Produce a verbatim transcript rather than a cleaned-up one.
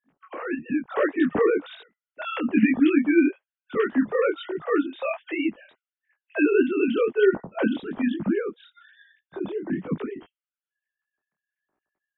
are car care products. Um, they make really good car care products for cars with soft paint. I know there's others out there. I just like using Clearouts because they're a great company.